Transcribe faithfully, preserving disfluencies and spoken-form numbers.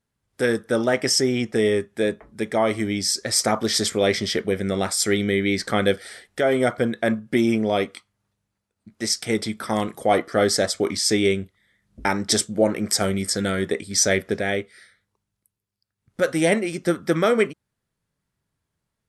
the the legacy, the the the guy who he's established this relationship with in the last three movies, kind of going up and, and being like this kid who can't quite process what he's seeing and just wanting Tony to know that he saved the day. But the end, the, the moment